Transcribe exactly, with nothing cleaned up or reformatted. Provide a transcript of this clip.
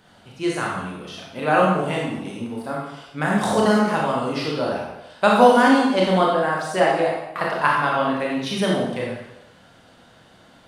مهدی زمانی باشم. یعنی برام مهم بوده این، گفتم من خودم تواناییشو دارم و واقعا این اعتماد به نفسه اگه حتی احمقانه ترین چیز ممکنه